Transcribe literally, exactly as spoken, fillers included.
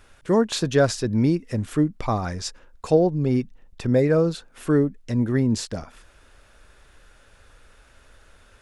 George suggested meat and fruit pies, cold meat, tomatoes, fruit, and green stuff.